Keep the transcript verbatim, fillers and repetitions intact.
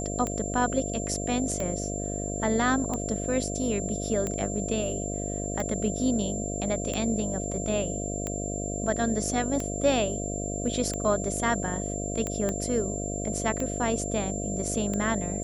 of the public expenses, a lamb of the first year be killed every day, at the beginning and at the ending of the day. But on the seventh day, which is called the Sabbath, they kill two, and sacrifice them in the same manner,